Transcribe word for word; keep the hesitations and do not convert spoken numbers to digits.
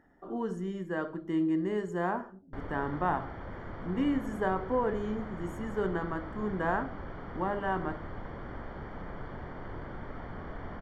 uzi za kutengeneza vitambaa. Ndizi za pori zisizo na matunda wala mat